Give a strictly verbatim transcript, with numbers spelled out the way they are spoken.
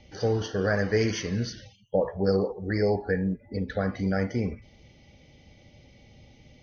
closed for renovations but will reopen in twenty nineteen.